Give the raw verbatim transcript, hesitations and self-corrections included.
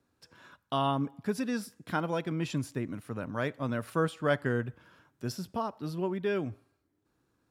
Um, because it is kind of like a mission statement for them, right? On their first record, this is pop. This is what we do.